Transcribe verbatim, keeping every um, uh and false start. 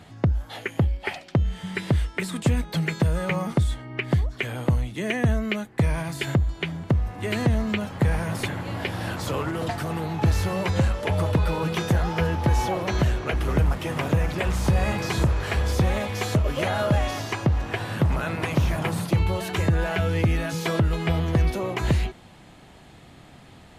Y escuché tu nota de voz. Ya voy yendo a casa, yendo a casa. Solo con un beso, poco a poco voy quitando el peso. No hay problema que no arregle el sexo, sexo, ya ves. Maneja los tiempos, que en la vida es solo un momento.